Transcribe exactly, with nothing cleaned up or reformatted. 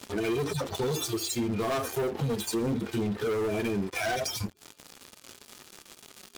When I looked up close, the teams are four points in between Carolina and the Pats.